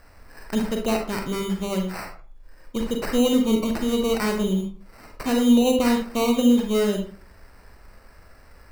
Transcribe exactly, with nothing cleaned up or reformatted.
and forgot that man's voice, with the tone of unutterable agony, telling more by far than his words.